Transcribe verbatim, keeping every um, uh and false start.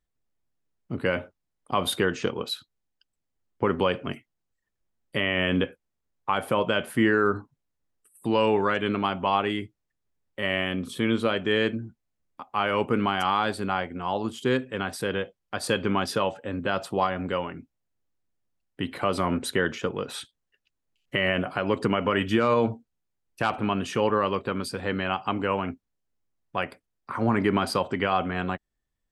Okay. I was scared shitless, put it blatantly. And I felt that fear flow right into my body. And as soon as I did, I opened my eyes and I acknowledged it. And I said it, I said to myself, and that's why I'm going, because I'm scared shitless. And I looked at my buddy Joe, tapped him on the shoulder. I looked at him and said, hey man, I'm going. Like, I want to give myself to God, man. Like,